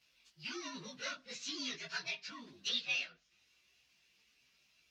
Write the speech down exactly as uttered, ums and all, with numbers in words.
You who broke the seals upon that true details.